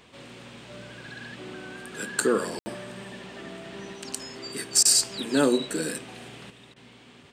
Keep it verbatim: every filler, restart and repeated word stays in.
But girl, it's no good.